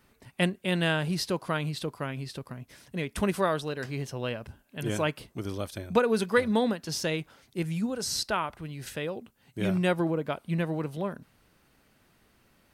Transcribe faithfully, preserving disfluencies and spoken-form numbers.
And and uh, he's still crying, he's still crying, he's still crying. Anyway, twenty-four hours later, he hits a layup. And yeah, it's like... with his left hand. But it was a great yeah. moment to say, if you would have stopped when you failed, yeah. you never would have got, you never would have learned.